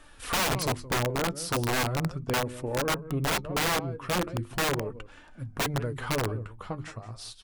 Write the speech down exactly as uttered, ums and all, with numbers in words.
Friends of palettes of land, therefore, do not widen greatly forward and bring their color into contrast.